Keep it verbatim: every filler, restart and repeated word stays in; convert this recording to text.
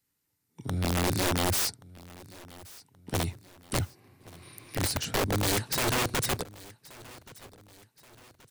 zenész. Ennyi. Ja. Biztos vagyok benne. Szerintem